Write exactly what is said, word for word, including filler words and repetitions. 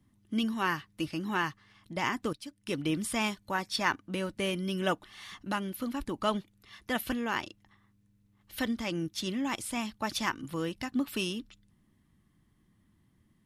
Ninh Hòa, tỉnh Khánh Hòa đã tổ chức kiểm đếm xe qua trạm bê o tê Ninh Lộc bằng phương pháp thủ công, tức là phân loại, phân thành chín loại xe qua trạm với các mức phí.